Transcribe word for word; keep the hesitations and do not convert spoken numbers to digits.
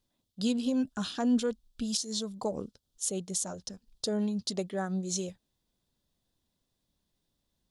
"Give him a hundred pieces of gold," said the Sultan, turning to the Grand Vizier.